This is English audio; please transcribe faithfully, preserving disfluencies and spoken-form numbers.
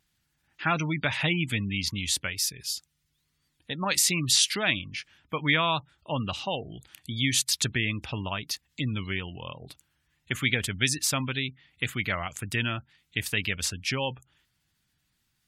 How do we behave in these new spaces? It might seem strange, but we are, on the whole, used to being polite in the real world. If we go to visit somebody, if we go out for dinner, if they give us a job,